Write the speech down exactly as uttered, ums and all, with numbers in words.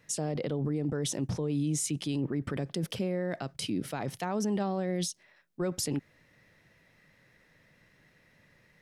Said it'll reimburse employees seeking reproductive care up to five thousand dollars. Ropes and